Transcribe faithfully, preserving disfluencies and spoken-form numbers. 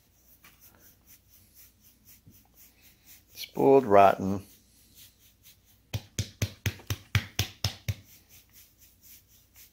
Spoiled rotten.